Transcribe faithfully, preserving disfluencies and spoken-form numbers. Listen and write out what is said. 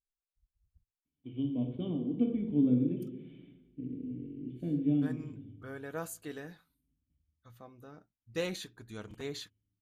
Uzun baksana o da büyük olabilir. Ee, sence Ben hangisi? böyle rastgele kafamda D şıkkı diyorum. D şıkkı.